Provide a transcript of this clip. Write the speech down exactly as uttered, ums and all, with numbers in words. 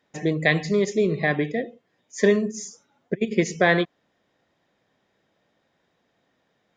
has been continuously inhabited since pre-Hispanic